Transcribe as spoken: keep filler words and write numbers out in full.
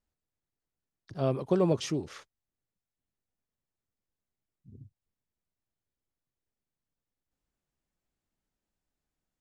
آه كله مكشوف.